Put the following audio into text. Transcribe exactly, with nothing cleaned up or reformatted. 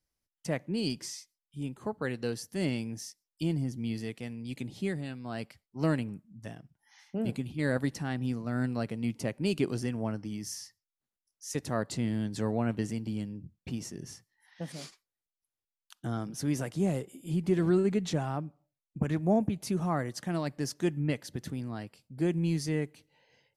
techniques, he incorporated those things in his music, and you can hear him like learning them. Mm. You can hear every time he learned like a new technique, it was in one of these sitar tunes or one of his Indian pieces. Okay. Um, so he's like, yeah, he did a really good job, but it won't be too hard. It's kind of like this good mix between like good music